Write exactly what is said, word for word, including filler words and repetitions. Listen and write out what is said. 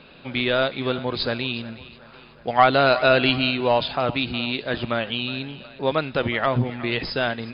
الأنبياء والمرسلين وعلى آله وأصحابه أجمعين ومن تبعهم بإحسان